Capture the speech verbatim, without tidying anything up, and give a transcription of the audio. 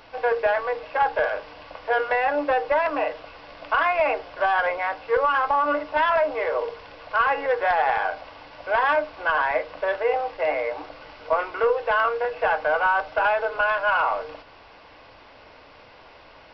The damaged shutters to mend the damage. I ain't swearing at you, I'm only telling you. Are you there? Last night, the wind came and blew down the shutter outside of my house.